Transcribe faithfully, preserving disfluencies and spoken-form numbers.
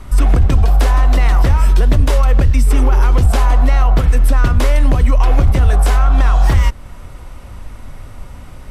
Super duper fly now. London boy, but D C where I reside now. Put the time in while you always yelling time out.